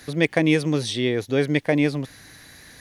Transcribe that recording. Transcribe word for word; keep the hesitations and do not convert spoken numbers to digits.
Os mecanismos de, os dois mecanismos